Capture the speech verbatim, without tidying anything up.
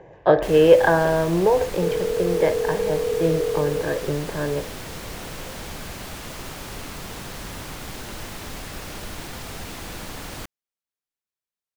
Okay, uh, most interesting that I have seen on the internet.